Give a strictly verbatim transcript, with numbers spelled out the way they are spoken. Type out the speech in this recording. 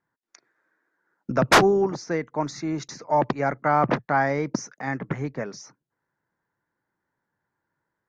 The full set consists of aircraft types and vehicles.